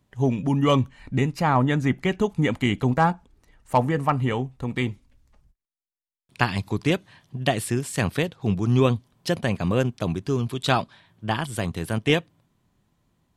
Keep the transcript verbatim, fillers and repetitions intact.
Hùng Bun Nhuâng đến chào nhân dịp kết thúc nhiệm kỳ công tác. Phóng viên Văn Hiếu thông tin. Tại cuộc tiếp, Đại sứ Sẻng Phết Hùng Bun Nhuâng chân thành cảm ơn Tổng Bí thư Nguyễn Phú Trọng đã dành thời gian tiếp.